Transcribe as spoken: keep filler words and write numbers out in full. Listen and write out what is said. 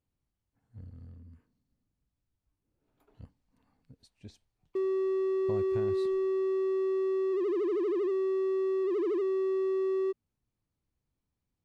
Um, oh, let's just bypass.